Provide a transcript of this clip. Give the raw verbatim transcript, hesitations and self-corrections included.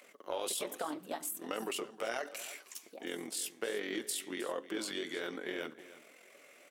Awesome. It's gone, yes. Members are back yes. in spades. We are busy again, and